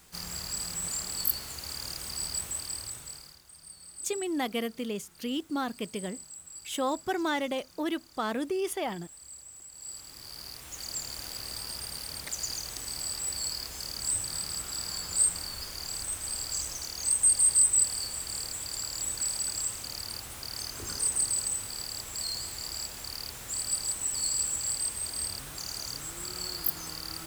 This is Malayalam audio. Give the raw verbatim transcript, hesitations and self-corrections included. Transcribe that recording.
ഹോച്ചിമിൻ നഗരത്തിലെ സ്ട്രീറ്റ് മാർക്കറ്റുകൾ ഷോപ്പർമാരുടെ ഒരു പറുദീസയാണ്.